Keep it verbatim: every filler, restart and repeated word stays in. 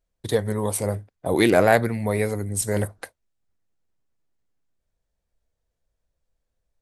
بتعملوه مثلا، او ايه الالعاب المميزه بالنسبه لك؟